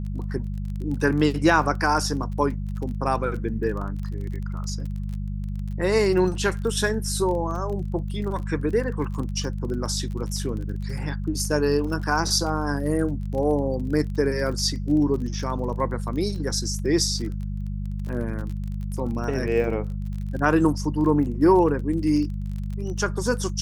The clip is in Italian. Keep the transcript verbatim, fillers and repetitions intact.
che intermediava case ma poi comprava e vendeva anche case, e in un certo senso ha un pochino a che vedere col concetto dell'assicurazione, perché acquistare una casa è un po' mettere al sicuro, diciamo, la propria famiglia, se stessi, eh, insomma, è ecco, vero, sperare in un futuro migliore, quindi in un certo senso